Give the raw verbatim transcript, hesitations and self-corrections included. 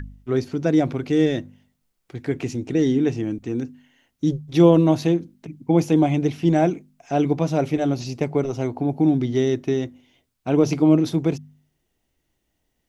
lo disfrutarían porque, pues creo que es increíble, ¿si me entiendes? Y yo no sé, tengo como esta imagen del final, algo pasaba al final, no sé si te acuerdas, algo como con un billete, algo así como súper